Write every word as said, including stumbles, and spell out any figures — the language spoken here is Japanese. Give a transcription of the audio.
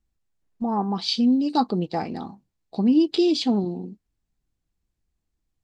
まあまあ、心理学みたいな、コミュニケーション